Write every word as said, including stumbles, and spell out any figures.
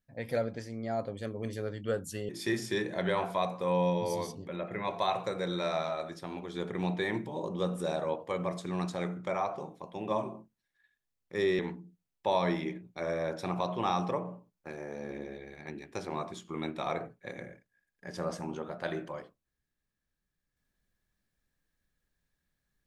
e che l'avete segnato, mi sembra, quindi siete andati due a zero. Sì, sì, abbiamo Sì, sì, fatto sì. per la prima parte del, diciamo così, del primo tempo due a zero, poi il Barcellona ci ha recuperato, ha fatto un gol e poi eh, ce n'ha fatto un altro eh, e niente, siamo andati ai supplementari e, e ce la siamo giocata lì poi.